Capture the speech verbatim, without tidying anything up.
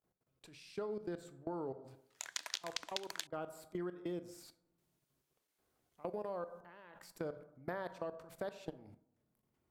to show this world how powerful God's Spirit is. I want our acts to match our profession.